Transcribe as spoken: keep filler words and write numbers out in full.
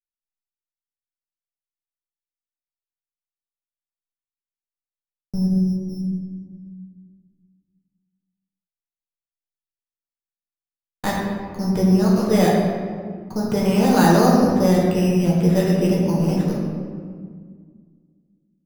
Mm, ah, contenido, o sea, contenido de valor, o sea, ¿qué, a qué se refiere con eso?